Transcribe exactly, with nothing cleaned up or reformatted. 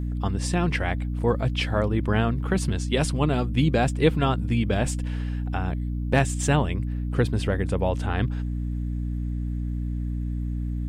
on the soundtrack for A Charlie Brown Christmas. Yes, one of the best, if not the best, uh, best-selling Christmas records of all time.